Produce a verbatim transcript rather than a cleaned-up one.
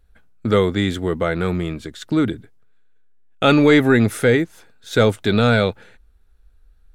though these were by no means excluded. Unwavering faith, self-denial,